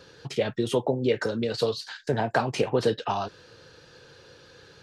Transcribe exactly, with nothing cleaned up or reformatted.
铁，比如说工业革命的时候生产钢铁或者啊。呃